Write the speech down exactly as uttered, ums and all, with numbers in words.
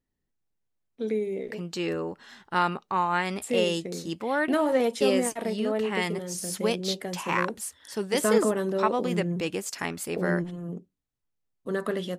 Li- can do um, on Sí, a sí. keyboard No, de hecho me is you arregló el de can finanzas. Él switch me canceló. tabs. So Me this estaban is cobrando probably the un, biggest time saver. un- una colegiatura